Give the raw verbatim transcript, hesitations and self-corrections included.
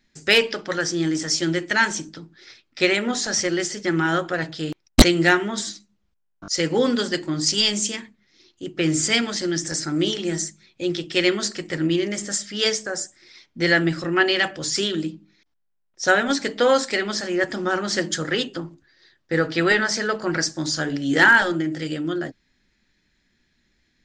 respeto por la señalización de tránsito. Queremos hacerle este llamado para que tengamos segundos de conciencia y pensemos en nuestras familias, en que queremos que terminen estas fiestas de la mejor manera posible. Sabemos que todos queremos salir a tomarnos el chorrito, pero qué bueno hacerlo con responsabilidad, donde entreguemos la